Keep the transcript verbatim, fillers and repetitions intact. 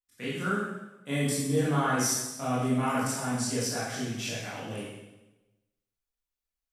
Baker and to minimize uh, the amount of times he has to actually check out late.